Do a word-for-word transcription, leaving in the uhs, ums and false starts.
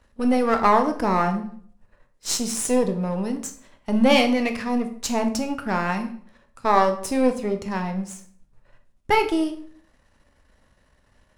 When they were all gone, she stood a moment, and then, in a kind of chanting cry, called two or three times, "Peggy!"